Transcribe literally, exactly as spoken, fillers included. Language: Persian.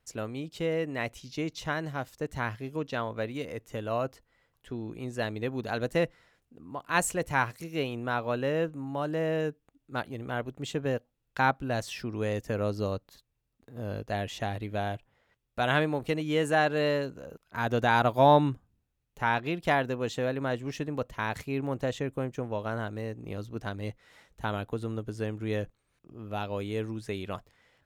اسلامی که نتیجه چند هفته تحقیق و جمع‌آوری اطلاعات تو این زمینه بود. البته ما اصل تحقیق این مقاله مال یعنی مربوط میشه به قبل از شروع اعتراضات در شهریور، برای همین ممکنه یه ذره اعداد ارقام تغییر کرده باشه، ولی مجبور شدیم با تأخیر منتشر کنیم چون واقعا همه نیاز بود همه تمرکزمون رو بذاریم روی وقایع روز ایران.